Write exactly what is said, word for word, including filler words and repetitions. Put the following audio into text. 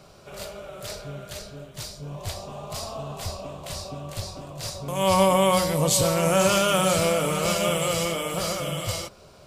آه حسین